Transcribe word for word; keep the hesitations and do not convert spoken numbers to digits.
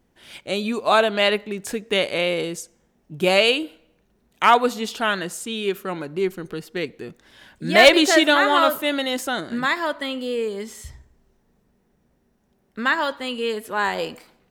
and you automatically took that as gay. I was just trying to see it from a different perspective. Yeah, maybe she don't want whole, a feminine son. My whole thing is, my whole thing is like,